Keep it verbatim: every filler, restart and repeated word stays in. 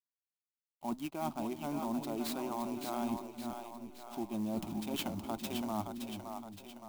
我依家喺香港仔西岸街附近有停車場泊車嘛。